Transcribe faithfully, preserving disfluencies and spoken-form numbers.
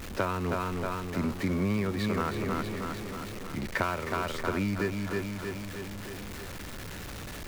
lontano tintinnio di sonagli, il carro stride,